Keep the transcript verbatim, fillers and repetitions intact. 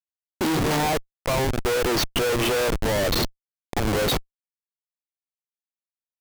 He had found where his treasure was and was